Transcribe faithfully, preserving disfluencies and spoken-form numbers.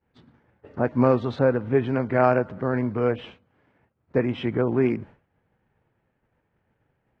Like Moses had a vision of God at the burning bush that he should go lead.